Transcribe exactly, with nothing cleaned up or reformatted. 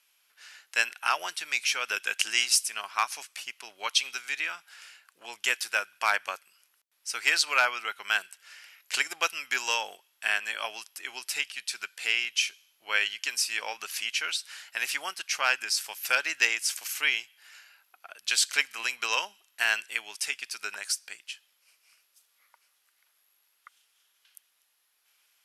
then I want to make sure that at least, you know, half of people watching the video will get to that buy button. So here's what I would recommend. Click the button below and it will, it will take you to the page where you can see all the features. And if you want to try this for thirty days for free, uh, just click the link below and it will take you to the next page.